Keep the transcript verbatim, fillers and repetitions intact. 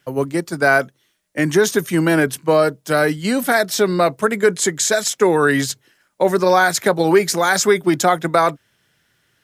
We'll get to that in just a few minutes, but uh, you've had some uh, pretty good success stories over the last couple of weeks. Last week, we talked about